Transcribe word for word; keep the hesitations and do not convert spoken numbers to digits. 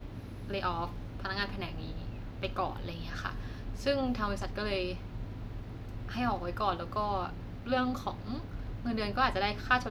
lay off พนักงานแผนกนี้ไปก่อนอะไรอย่างเงี้ยค่ะซึ่งทางบริษัทก็เลยให้ออกไว้ก่อนแล้วก็เรื่องของเงินเดือนก็อาจจะได้ค่าชด